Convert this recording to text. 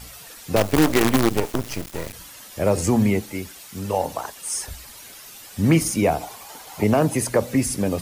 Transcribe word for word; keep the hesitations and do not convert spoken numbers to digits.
da druge ljude učite razumjeti novac. Misija, financijska pismenost